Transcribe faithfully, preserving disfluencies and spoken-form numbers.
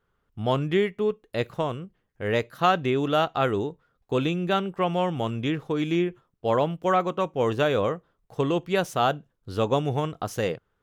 মন্দিৰটোত এখন ৰেখা দেউলা আৰু কলিঙ্গানক্ৰমৰ মন্দিৰ শৈলীৰ পৰম্পৰাগত পৰ্যায়ৰ খলপীয়া ছাদ জগমোহন আছে।